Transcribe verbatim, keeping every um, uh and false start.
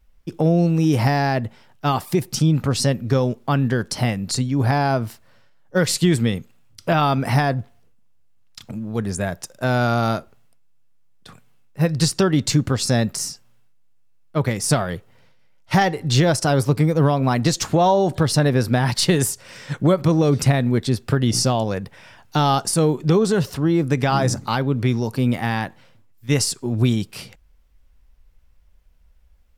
he only had uh, fifteen percent go under ten. So you have, or excuse me, um, had, what is that? Uh, had just thirty-two percent. Okay, sorry. Had just, I was looking at the wrong line, just twelve percent of his matches went below ten, which is pretty solid. Uh, so those are three of the guys I would be looking at this week.